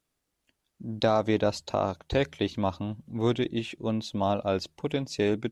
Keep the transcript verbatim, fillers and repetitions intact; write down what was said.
Da wir das tagtäglich machen, würde ich uns mal als potentiell